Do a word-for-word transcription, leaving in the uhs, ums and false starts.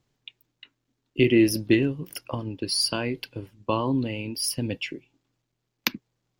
It is built on the site of Balmain Cemetery.